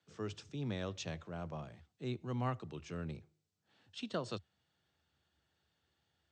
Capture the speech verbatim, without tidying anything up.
first female Czech rabbi, a remarkable journey. She tells us